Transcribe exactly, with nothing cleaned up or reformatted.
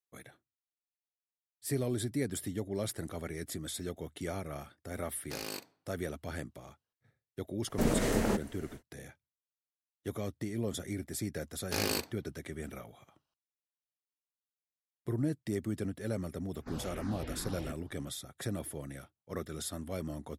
Siellä olisi tietysti joku lastenkaveri etsimässä joko Kiaraa tai Raffia, tai vielä pahempaa, joku uskonnollisen tyrkyttäjä, joka otti ilonsa irti siitä, että sai heille työtä tekevien rauhaa. Brunetti ei pyytänyt elämältä muuta kuin saada maata selällään lukemassa Xenofonia odotellessaan vaimoaan kotiin.